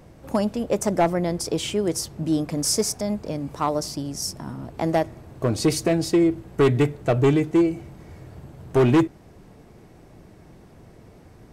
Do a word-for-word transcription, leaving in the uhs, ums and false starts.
Pointing, it's a governance issue. It's being consistent in policies, uh, and that consistency, predictability, polit